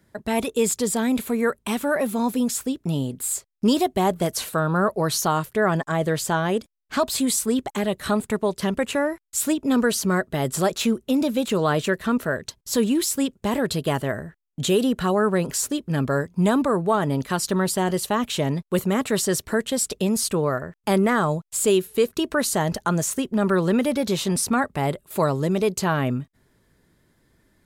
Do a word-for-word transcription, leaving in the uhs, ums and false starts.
Our bed is designed for your ever-evolving sleep needs. Need a bed that's firmer or softer on either side? Helps you sleep at a comfortable temperature? Sleep Number Smart Beds let you individualize your comfort, so you sleep better together. J D Power ranks Sleep Number number one in customer satisfaction with mattresses purchased in-store. And now, save fifty percent on the Sleep Number Limited Edition Smart Bed for a limited time.